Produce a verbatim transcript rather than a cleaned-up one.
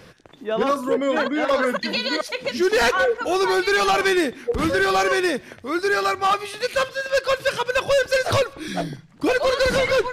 Yalan. Biraz Romeo oluyor ama. Juliet! Oğlum öldürüyorlar beni. Öldürüyorlar beni. Öldürüyorlar mavi Juliet. Tam sizin ve golfe kapına koyayım seniz golf. Golf golf golf golf.